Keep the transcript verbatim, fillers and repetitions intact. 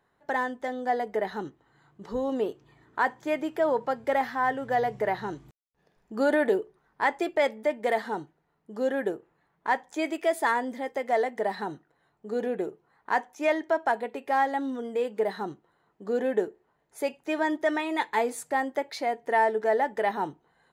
ప్రాంతం గల గ్రహం భూమి. అత్యధిక ఉపగ్రహాలు గల గ్రహం గురుడు. అతి పెద్ద గ్రహం గురుడు. అత్యధిక సాంద్రత గల గ్రహం గురుడు. అత్యల్ప పగటికాలం ఉండే గ్రహం గురుడు. శక్తివంతమైన అయస్కాంత క్షేత్రాలు గల గ్రహం